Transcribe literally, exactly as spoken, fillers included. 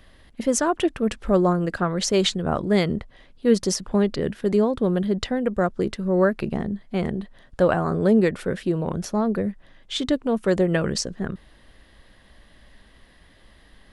If his object were to prolong the conversation about Lind, he was disappointed, for the old woman had turned abruptly to her work again, and, though Allan lingered for a few moments longer, she took no further notice of him.